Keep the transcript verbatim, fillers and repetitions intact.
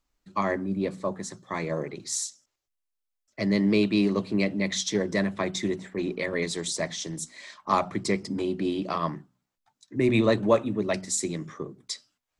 our media focus of priorities. And then maybe looking at next year, identify two to three areas or sections, uh, predict maybe, um, maybe like what you would like to see improved.